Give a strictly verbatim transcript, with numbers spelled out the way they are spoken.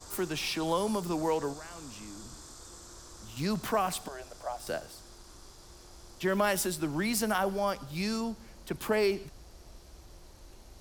for the shalom of the world around you, you prosper in the process. Jeremiah says, the reason I want you to pray